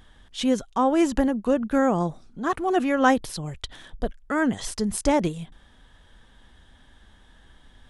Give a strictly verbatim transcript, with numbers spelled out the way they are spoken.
She has always been a good girl, not one of your light sort, but earnest and steady.